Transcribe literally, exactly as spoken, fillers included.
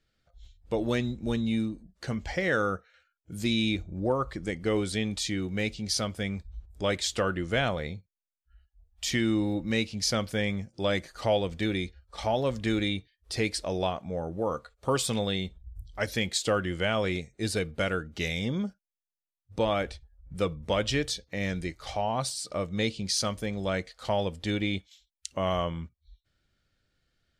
But when when you compare the work that goes into making something like Stardew Valley to making something like Call of Duty, Call of Duty takes a lot more work. Personally, I think Stardew Valley is a better game, but the budget and the costs of making something like Call of Duty, um,